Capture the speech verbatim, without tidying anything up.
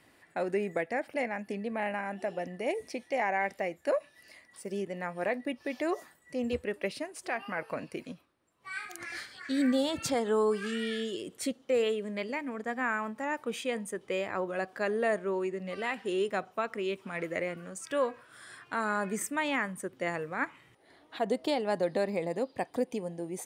ಹೌದು, ಈ ಬಟರ್ಫ್ಲೈ ನಾನು ತಿಂಡಿ ಮಾಡೋಣ ಅಂತ ಬಂದೆ, ಚಿಟ್ಟೆ ಹಾರಾಡ್ತಾ ಇತ್ತು. ಸರಿ, ಇದನ್ನು ಹೊರಗೆ ಬಿಟ್ಬಿಟ್ಟು ತಿಂಡಿ ಪ್ರಿಪ್ರೇಷನ್ ಸ್ಟಾರ್ಟ್ ಮಾಡ್ಕೊತೀನಿ. ಈ ನೇಚರು, ಈ ಚಿಟ್ಟೆ ಇವನ್ನೆಲ್ಲ ನೋಡಿದಾಗ ಒಂಥರ ಖುಷಿ ಅನಿಸುತ್ತೆ. ಅವುಗಳ ಕಲ್ಲರು ಇದನ್ನೆಲ್ಲ ಹೇಗಪ್ಪ ಕ್ರಿಯೇಟ್ ಮಾಡಿದ್ದಾರೆ ಅನ್ನೋಷ್ಟು ವಿಸ್ಮಯ ಅನಿಸುತ್ತೆ ಅಲ್ವಾ. ಅದಕ್ಕೆ ಅಲ್ವಾ ದೊಡ್ಡವ್ರು ಹೇಳೋದು, ಪ್ರಕೃತಿ ಒಂದು ವಿಸ್